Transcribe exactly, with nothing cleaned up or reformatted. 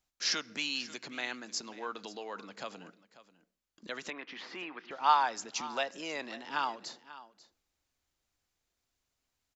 should be the commandments and the word of the Lord and the covenant. Everything that you see with your eyes, that you let in and out,